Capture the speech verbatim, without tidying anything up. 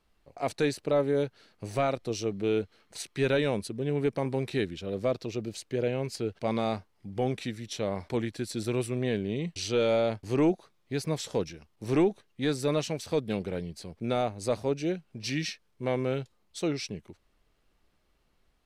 A w tej sprawie warto, żeby wspierający, bo nie mówię pan Bąkiewicz, ale warto, żeby wspierający pana Bąkiewicza politycy zrozumieli, że wróg jest na wschodzie. Wróg jest za naszą wschodnią granicą. Na zachodzie dziś mamy sojuszników.